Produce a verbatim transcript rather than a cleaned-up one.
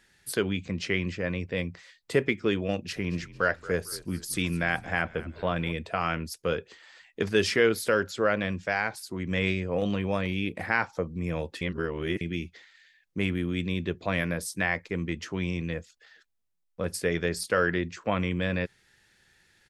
so we can change anything. Typically won't change breakfast. We've seen that happen plenty of times, but if the show starts running fast, we may only want to eat half of meal timber. Maybe, maybe we need to plan a snack in between. If, let's say, they started twenty minutes